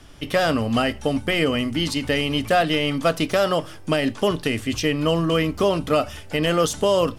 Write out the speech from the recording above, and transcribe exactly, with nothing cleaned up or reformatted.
Mike Pompeo è in visita in Italia e in Vaticano, ma il pontefice non lo incontra. E nello sport